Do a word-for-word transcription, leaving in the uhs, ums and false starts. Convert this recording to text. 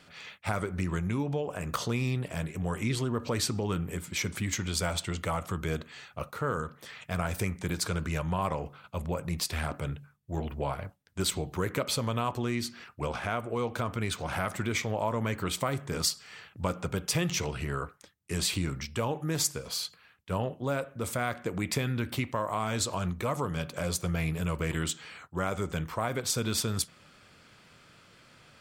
have it be renewable and clean and more easily replaceable, and if should future disasters, God forbid, occur. And I think that it's going to be a model of what needs to happen worldwide. This will break up some monopolies. We'll have oil companies. We'll have traditional automakers fight this. But the potential here is huge. Don't miss this. Don't let the fact that we tend to keep our eyes on government as the main innovators rather than private citizens